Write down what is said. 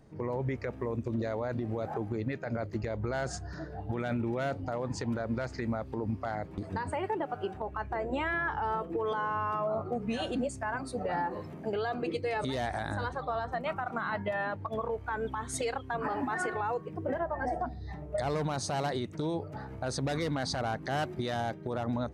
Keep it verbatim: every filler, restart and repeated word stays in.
Pulau Ubi ke Peluntung Jawa dibuat Tugu ini tanggal tiga belas bulan dua tahun seribu sembilan ratus lima puluh empat. Nah, saya kan dapat info katanya uh, Pulau Ubi ini sekarang sudah tenggelam begitu ya, Pak? Iya. Salah satu alasannya karena ada pengerukan pasir, tambang pasir laut. Itu benar atau nggak sih, Pak? Kalau masalah itu sebagai masyarakat ya kurang